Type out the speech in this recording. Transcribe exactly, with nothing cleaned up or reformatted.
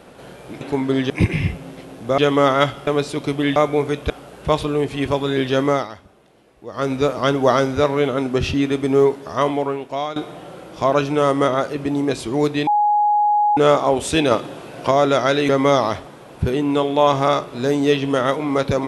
بالجماعة تمسك بالجماعة في فصل في فضل الجماعة. وعن وعن ذر عن بشير بن عمرو قال خرجنا مع ابن مسعود أوصنا قال علي جماعة فإن الله لن يجمع أمة